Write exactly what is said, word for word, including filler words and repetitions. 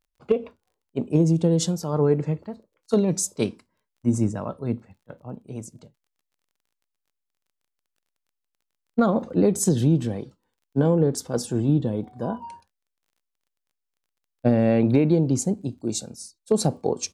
Okay, in age iterations our weight vector, so let's take this is our weight vector on age iteration. Now let's rewrite now let's first rewrite the uh, gradient descent equations. So suppose